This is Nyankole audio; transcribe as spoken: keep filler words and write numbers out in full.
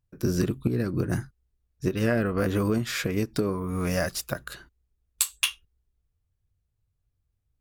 Eshatu zirikwiragura ziri aha rubaju rw'eshusho y'entobo ya kitaka.